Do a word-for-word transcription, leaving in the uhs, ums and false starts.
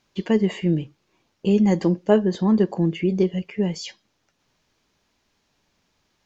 ne produit pas de fumée, et n'a donc pas besoin de conduit d'évacuation.